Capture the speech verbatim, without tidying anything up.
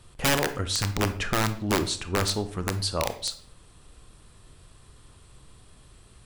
Cattle are simply turned loose to wrestle for themselves.